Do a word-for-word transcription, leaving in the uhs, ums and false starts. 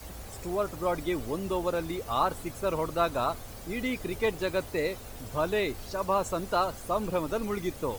Stuart ಬ್ರಾಡ್ಗೆ ಒಂದ್ ಓವರಲ್ಲಿ R sixer ಹೊಡೆದಾಗ ಇಡೀ ಕ್ರಿಕೆಟ್ ಜಗತ್ತೇ ಭಲೆ ಶಭಾಸ್ ಅಂತ ಸಂಭ್ರಮದಲ್ಲಿ ಮುಳುಗಿತ್ತು.